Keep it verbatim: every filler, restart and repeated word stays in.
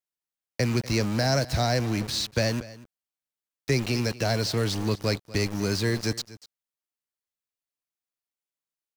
And with the amount of time we've spent thinking that dinosaurs look like big lizards, it's